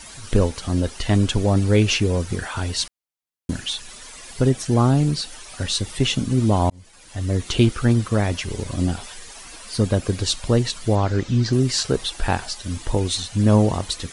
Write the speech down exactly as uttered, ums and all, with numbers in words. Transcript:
built on the ten to one ratio of your highest corners, but its lines are sufficiently long and they're tapering gradual enough so that the displaced water easily slips past and poses no obstacle.